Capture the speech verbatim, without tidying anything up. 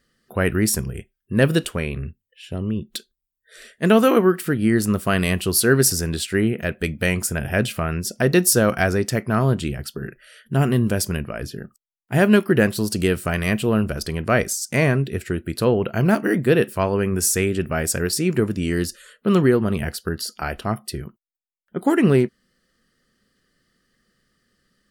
Quite recently, never the twain shall meet. And although I worked for years in the financial services industry, at big banks and at hedge funds, I did so as a technology expert, not an investment advisor. I have no credentials to give financial or investing advice, and, if truth be told, I'm not very good at following the sage advice I received over the years from the real money experts I talked to. Accordingly,